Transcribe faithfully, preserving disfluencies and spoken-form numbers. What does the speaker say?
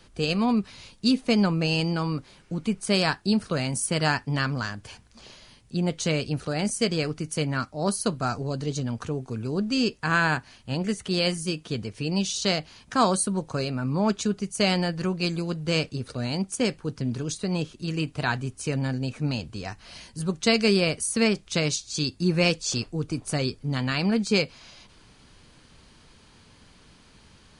temom i fenomenom uticaja influencera na mlade. Inače, influencer je uticajna osoba u određenom krugu ljudi, a engleski jezik je definiše kao osobu koja ima moć uticaja na druge ljude i influence putem društvenih ili tradicionalnih medija, zbog čega je sve češći i veći uticaj na najmlađe,